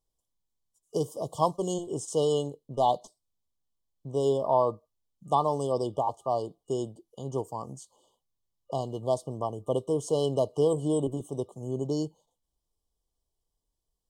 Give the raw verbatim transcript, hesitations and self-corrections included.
if a company is saying that they are, not only are they backed by big angel funds and investment money, but if they're saying that they're here to be for the community,